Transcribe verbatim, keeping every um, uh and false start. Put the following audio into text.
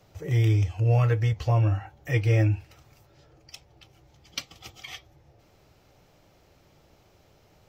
a wannabe plumber again.